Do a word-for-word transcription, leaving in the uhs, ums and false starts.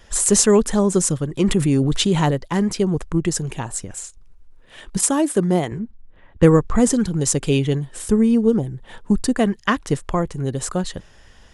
Cicero tells us of an interview which he had at Antium with Brutus and Cassius. Besides the men, there were present on this occasion three women who took an active part in the discussion.